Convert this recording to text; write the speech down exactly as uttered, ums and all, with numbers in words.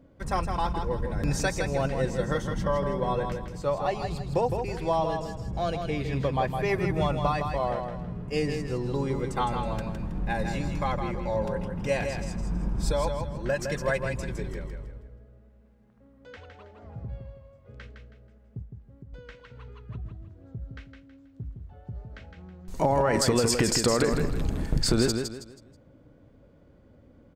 Town Pocket Organizer. And the second one is the Herschel Charlie wallet. So I use both of these wallets on occasion, but my favorite one by far is the Louis Vuitton one, as you probably already guessed. So let's get right into the video. Alright, so let's get started. So this